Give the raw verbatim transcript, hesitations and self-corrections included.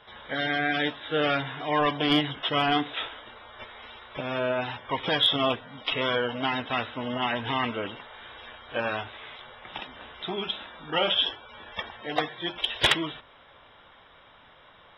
Uh, it's uh, R B Triumph uh, Professional Care nine thousand nine hundred. Uh, tools, brush, electric tools.